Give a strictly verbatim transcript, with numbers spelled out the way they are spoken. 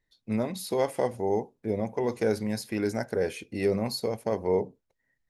Não sou a favor, eu não coloquei as minhas filhas na creche, e eu não sou a favor